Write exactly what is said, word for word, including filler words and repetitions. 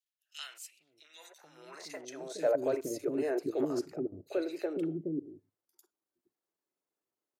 Anzi, un nuovo comune si aggiunse alla coalizione anticomasca, quello di Cantù.